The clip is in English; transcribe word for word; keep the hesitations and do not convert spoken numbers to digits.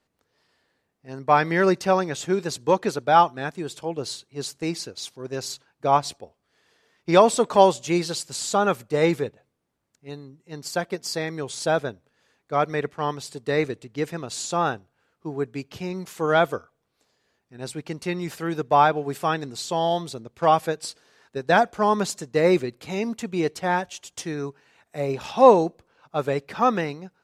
And by merely telling us who this book is about, Matthew has told us his thesis for this gospel. He also calls Jesus the Son of David. In, in Second Samuel seven, God made a promise to David to give him a son who would be king forever. And as we continue through the Bible, we find in the Psalms and the prophets that that promise to David came to be attached to a hope of a coming